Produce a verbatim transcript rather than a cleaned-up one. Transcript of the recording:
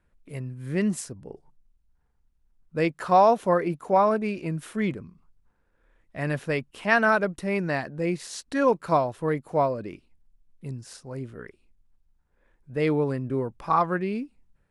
invincible. They call for equality in freedom, and if they cannot obtain that, they still call for equality in slavery. They will endure poverty